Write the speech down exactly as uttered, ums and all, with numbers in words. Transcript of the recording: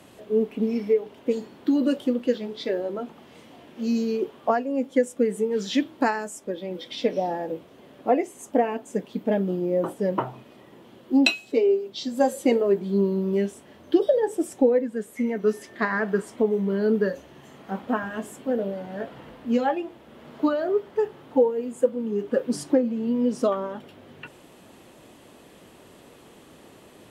incrível, que tem tudo aquilo que a gente ama. E olhem aqui as coisinhas de Páscoa, gente, que chegaram. Olha esses pratos aqui para mesa, enfeites, as cenourinhas, tudo nessas cores assim adocicadas, como manda a Páscoa, não é? E olhem quanta coisa bonita, os coelhinhos, ó.